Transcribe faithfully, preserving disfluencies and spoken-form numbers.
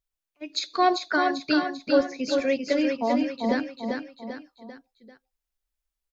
Edgecombe County was historically home to the